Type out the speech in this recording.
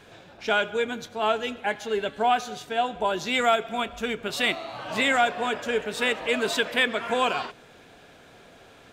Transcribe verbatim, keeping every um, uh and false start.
showed women's clothing, actually the prices fell by zero point two percent, zero point two percent in the September quarter.